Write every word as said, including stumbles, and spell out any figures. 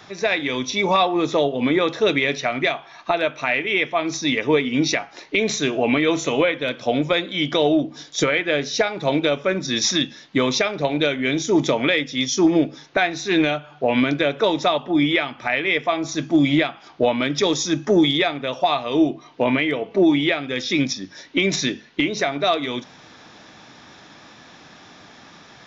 在有机化物的时候，我们又特别强调它的排列方式也会影响，因此我们有所谓的同分异构物，所谓的相同的分子式，有相同的元素种类及数目，但是呢，我们的构造不一样，排列方式不一样，我们就是不一样的化合物，我们有不一样的性质，因此影响到有。